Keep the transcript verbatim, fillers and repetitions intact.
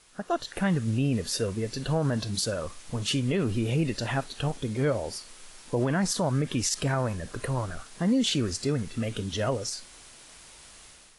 I thought it kind of mean of Sylvia to torment him so, when she knew he hated to have to talk to girls. But when I saw Mickey scowling at the corner, I knew she was doing it to make him jealous.